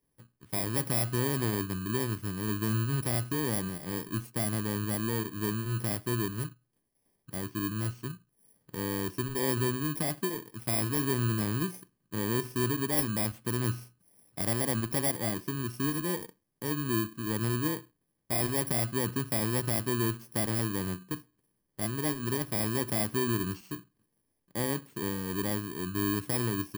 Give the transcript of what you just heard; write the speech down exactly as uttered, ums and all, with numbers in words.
fazla kafiyeye bayıldım biliyor musun? Öyle zengin kafiye yani. E, üç tane benzerli zengin kafiye dönüyor. Belki bilmezsin. E, şimdi o zengin kafiye fazla zengin olmuş. E, ve şiiri biraz bastırmış. Aralara bu kadar var. Şimdi şiirde en büyük yanılgı fazla kafiye atın fazla kafiye göz çıkarmaz demektir. Ben biraz buraya fazla kafiye girmiştim. Evet e, biraz e, duygusal ve